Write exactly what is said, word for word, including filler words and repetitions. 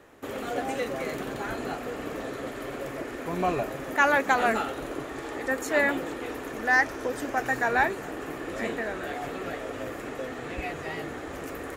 colour colour এটা হচ্ছে black কচু পাতা কালার, এটা কালার